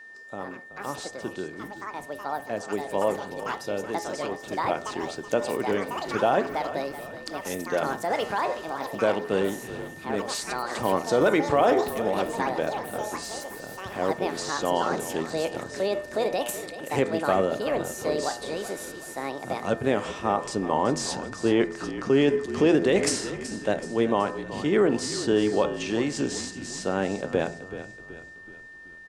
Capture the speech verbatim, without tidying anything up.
um, us to do as we follow the law. So there's a sort of two-part series. That's what we're doing today. And um, so let me pray, and we'll have that'll be next time. So let me pray, and we'll have a think about uh, this uh, parable, this sign that Jesus clear, does. Clear, clear the decks. Heavenly Father, hear and see what Jesus is saying about. Uh, open our hearts and minds, clear, clear, clear the decks, that we might hear and see what Jesus is saying about